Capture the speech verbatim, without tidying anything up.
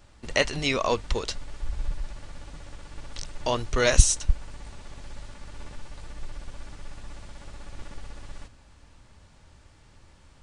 and add a new output. On pressed.